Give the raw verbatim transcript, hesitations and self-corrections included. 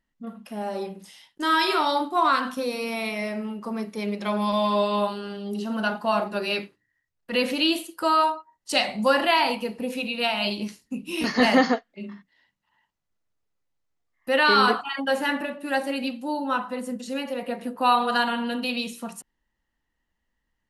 Ok, no, io un po' anche mm, come te mi trovo, mm, diciamo, d'accordo che preferisco, cioè vorrei che preferirei leggere, Che però inve- tendo sempre più la serie T V, ma per, semplicemente perché è più comoda, non, non devi sforzarti.